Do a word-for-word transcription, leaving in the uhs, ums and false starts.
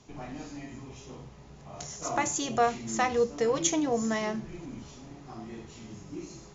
Спасибо, салют, ты очень умная.